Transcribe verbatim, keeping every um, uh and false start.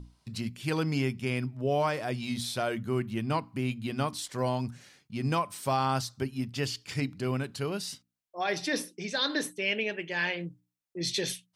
You're killing me again. Why are you so good? You're not big, you're not strong, you're not fast, but you just keep doing it to us. Oh, he's just his understanding of the game is just